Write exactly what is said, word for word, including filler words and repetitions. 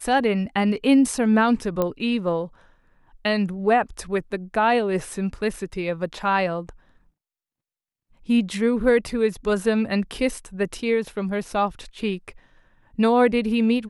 sudden and insurmountable evil, and wept with the guileless simplicity of a child. He drew her to his bosom and kissed the tears from her soft cheek, nor did he meet